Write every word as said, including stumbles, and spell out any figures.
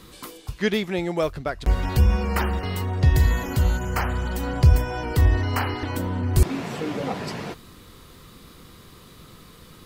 Good evening and welcome back to... Through the night.